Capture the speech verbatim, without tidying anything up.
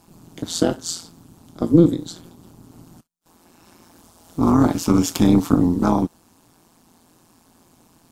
cassettes of movies. Alright, so this came from Bell